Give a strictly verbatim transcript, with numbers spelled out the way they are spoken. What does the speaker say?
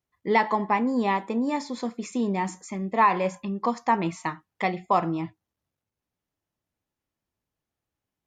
La compañía tenía sus oficinas centrales en Costa Mesa, California.